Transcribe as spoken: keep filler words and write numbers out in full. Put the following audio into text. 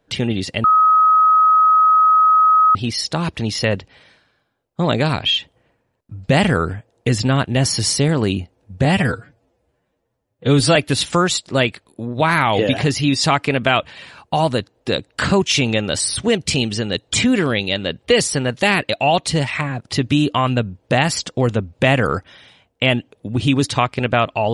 opportunities. And he stopped and he said, oh my gosh, better is not necessarily better. It was like this first, like, wow, yeah. because he was talking about all the, the coaching and the swim teams and the tutoring and the this and the that, all to have to be on the best or the better. And he was talking about all